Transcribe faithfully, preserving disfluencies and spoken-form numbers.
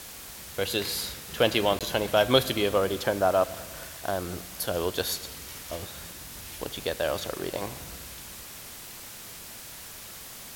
verses twenty-one to twenty-five. Most of you have already turned that up, um, so I will just, I'll, once you get there, I'll start reading.